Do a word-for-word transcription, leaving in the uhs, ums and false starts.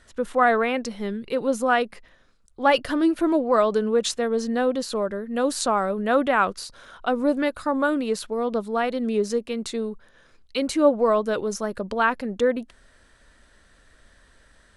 Before I ran to him, it was like, like coming from a world in which there was no disorder, no sorrow, no doubts, a rhythmic, harmonious world of light and music into, into a world that was like a black and dirty